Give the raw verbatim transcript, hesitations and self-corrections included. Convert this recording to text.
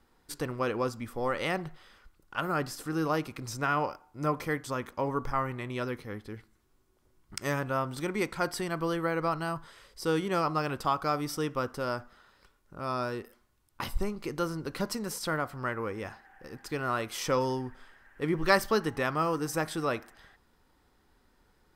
than what it was before, and I don't know, I just really like it because now no character's like overpowering any other character. And um, there's gonna be a cutscene, I believe, right about now. So you know, I'm not gonna talk obviously, but uh, uh, I think it doesn't. The cutscene doesn't start out from right away. Yeah, it's gonna like show. If you guys played the demo, this is actually like